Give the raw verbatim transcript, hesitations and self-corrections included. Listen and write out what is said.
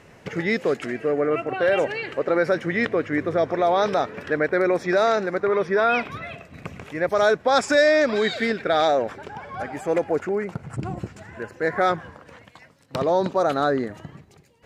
Chuyito, Chuyito devuelve el portero, otra vez al Chuyito, Chuyito se va por la banda, le mete velocidad, le mete velocidad, tiene para el pase, muy filtrado, aquí solo Pochuy, despeja, balón para nadie.